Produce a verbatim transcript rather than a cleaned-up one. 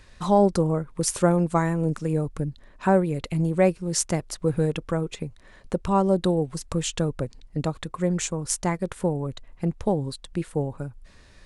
The hall door was thrown violently open. Hurried and irregular steps were heard approaching. The parlour door was pushed open, and Doctor Grimshaw staggered forward and paused before her.